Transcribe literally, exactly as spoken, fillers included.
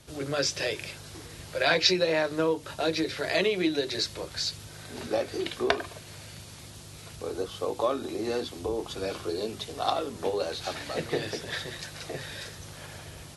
we must take. But actually they have no object for any religious books. That is good. For the so-called religious books representing all bogus. Yes.